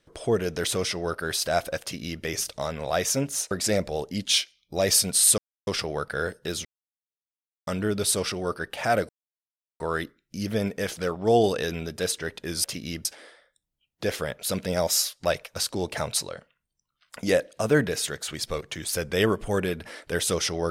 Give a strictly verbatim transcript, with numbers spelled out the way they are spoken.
ported their social worker staff F T E based on license. For example, each licensed social worker is under the social worker category, even if their role in the district is T E different, something else like a school counselor. Yet other districts we spoke to said they reported their social